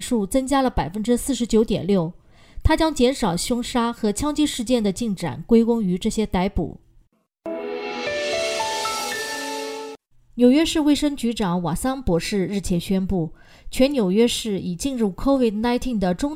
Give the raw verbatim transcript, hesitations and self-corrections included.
数增加了 百分之四十九点六， 他将减少凶杀和枪击事件的进展归功于这些逮捕。纽约市卫生局长瓦桑博士日前宣布，全纽约市已进入 COVID 十九 的中